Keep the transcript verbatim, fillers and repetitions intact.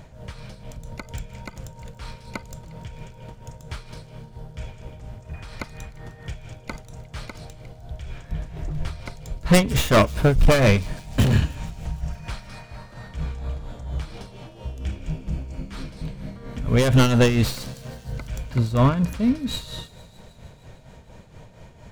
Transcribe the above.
Paint shop, okay. We have none of these design things.